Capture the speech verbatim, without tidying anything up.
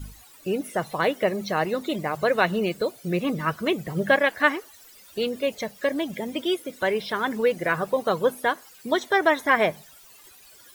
इन सफाई कर्मचारियों की लापरवाही ने तो मेरे नाक में दम कर रखा है। इनके चक्कर में गंदगी से परेशान हुए ग्राहकों का गुस्सा मुझ पर बरसा है।